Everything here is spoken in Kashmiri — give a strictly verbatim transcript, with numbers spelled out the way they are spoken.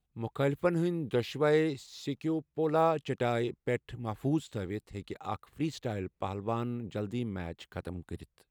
مُخٲلِفن ہٕنٛدِ دۄشوٕے سکیپولا چٹایہِ پیٹھ محفوٗظ تھٲوِتھ ہیٚکہِ اکھ فری سٹایل پہلوان جلدٕی میچ ختم کٔرِتھ ۔